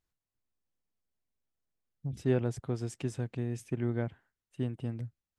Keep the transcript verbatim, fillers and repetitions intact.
Sí, a las cosas que saqué de este lugar. Sí, entiendo.